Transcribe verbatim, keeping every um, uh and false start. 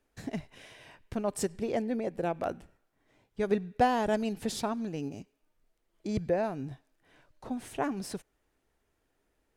på något sätt bli ännu mer drabbad. Jag vill bära min församling i bön. Kom fram så